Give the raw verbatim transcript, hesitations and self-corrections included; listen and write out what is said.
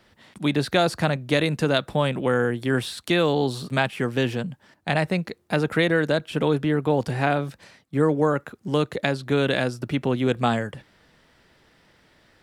We discussed kind of getting to that point where your skills match your vision. And I think as a creator, that should always be your goal, to have your work look as good as the people you admired.